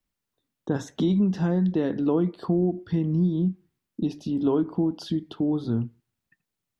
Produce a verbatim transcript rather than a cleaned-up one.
Das Gegenteil der Leukopenie ist die Leukozytose.